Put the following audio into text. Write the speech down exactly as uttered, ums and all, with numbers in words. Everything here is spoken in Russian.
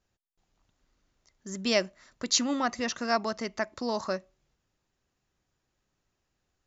сбер почему матрешка работает так плохо